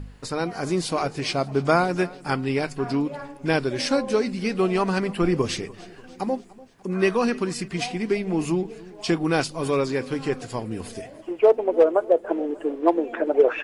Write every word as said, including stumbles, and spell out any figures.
مثلا از این ساعت شب به بعد امنیت وجود نداره. شاید جای دیگه دنیا هم همینطوری باشه، اما نگاه پلیس پیشگیری به این موضوع چگونه است؟ آزار اذیت‌هایی که اتفاق میفته. ایجاد مزاحمت در تمام دنیا ممکنه باشه،